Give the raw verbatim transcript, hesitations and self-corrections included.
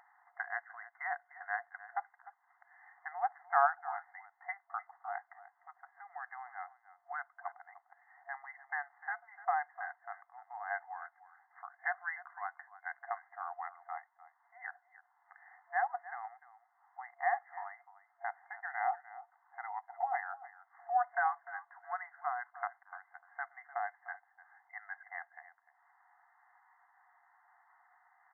Actually, yes, an active website. And let's start with the pay-per-click. Let's assume we're doing a web company, and we spend seventy-five cents on Google AdWords for every click that comes to our website. Here. Now assume we actually have figured out how to acquire four thousand twenty-five customers at seventy-five cents in this campaign.